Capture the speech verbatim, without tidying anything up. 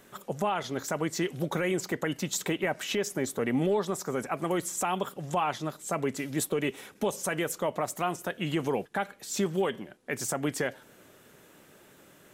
важных событий в украинской политической и общественной истории, можно сказать, одного из самых важных событий в истории постсоветского пространства и Европы. Как сегодня эти события